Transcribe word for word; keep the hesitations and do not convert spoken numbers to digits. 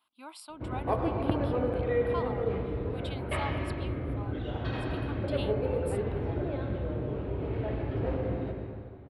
Your so dreadfully pink hue that your color, which in itself is beautiful, has become tame and insipid.